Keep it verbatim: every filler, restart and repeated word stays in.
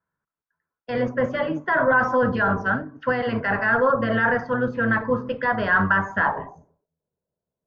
El especialista Russell Johnson fue el encargado de la resolución acústica de ambas salas.